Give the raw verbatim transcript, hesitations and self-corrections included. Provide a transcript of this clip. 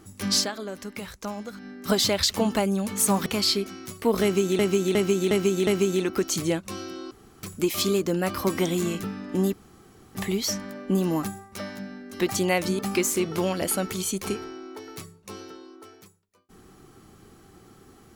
Charlotte au cœur tendre recherche compagnon sans cacher pour réveiller, réveiller, réveiller, réveiller, réveiller le quotidien. Des filets de maquereaux grillés, ni plus ni moins. Petit navire que c'est bon la simplicité.